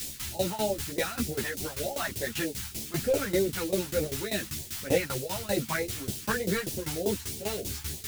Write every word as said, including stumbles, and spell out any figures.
Although, to be honest with you, for walleye fishing, we could have used a little bit of wind. But hey, the walleye bite was pretty good for most folks.